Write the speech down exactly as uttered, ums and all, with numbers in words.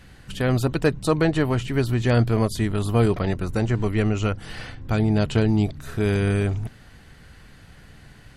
Chciałem zapytać, co będzie właściwie z Wydziałem Promocji i Rozwoju, panie prezydencie, bo wiemy, że pani naczelnik